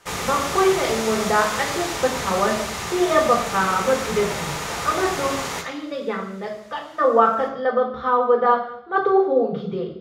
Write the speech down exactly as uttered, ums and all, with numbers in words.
ꯃꯈꯣꯏꯅ ꯑꯩꯉꯣꯟꯗ ꯑꯆꯨꯝꯕ ꯊꯥꯋꯟ ꯄꯤꯔꯕ ꯀꯥ ꯑꯃ ꯄꯤꯔꯛꯈꯤ ꯑꯃꯁꯨꯡ ꯑꯩꯅ ꯌꯥꯝꯅ ꯀꯟꯅ ꯋꯥꯀꯠꯂꯕ ꯐꯥꯎꯕꯗ ꯃꯗꯨ ꯍꯣꯡꯈꯤꯗꯦ꯫